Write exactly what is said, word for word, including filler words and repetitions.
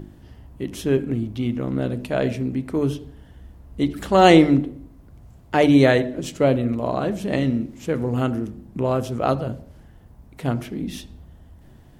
It certainly did on that occasion, because it claimed eighty-eight Australian lives and several hundred lives of other countries.